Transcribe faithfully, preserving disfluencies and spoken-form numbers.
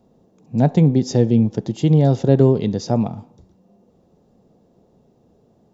Nothing beats having Fettuccine Alfredo in the summer